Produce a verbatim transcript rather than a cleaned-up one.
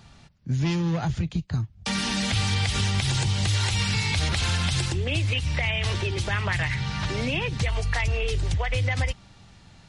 V O Africa. Music time in Bambara. Ne jamukanye voix de l'Amérique.